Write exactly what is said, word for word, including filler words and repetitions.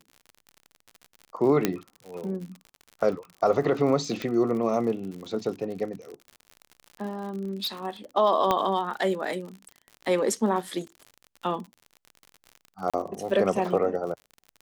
كوري. واو. مم. حلو على فكرة، في ممثل فيه بيقول ان هو عامل مسلسل تاني جامد قوي. آم، مش عارف، اه اه اه ايوه ايوه ايوه اسمه العفريت. اه اه ممكن اتفرجت ابقى عليه. اتفرج على